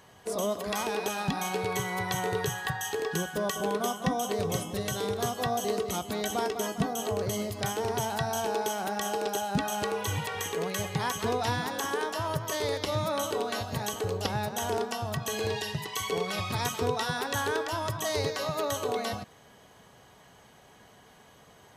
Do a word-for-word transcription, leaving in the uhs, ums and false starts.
सखा तू तो कोण करे हस्ते ना करे थापे बात धर्म एका ओए ठाको आला मते गो ओए ठाको आला मते ओए ठाको आला मते गो